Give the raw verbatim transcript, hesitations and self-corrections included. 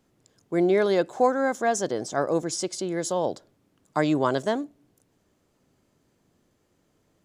where nearly a quarter of residents are over sixty years old. Are you one of them?